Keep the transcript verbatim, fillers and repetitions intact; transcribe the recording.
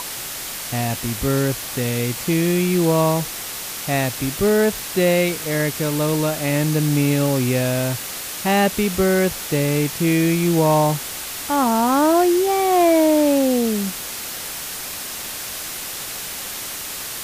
Happy birthday to you all. Happy birthday, Erica, Lola, and Amelia. Happy birthday to you all. Aw, yay!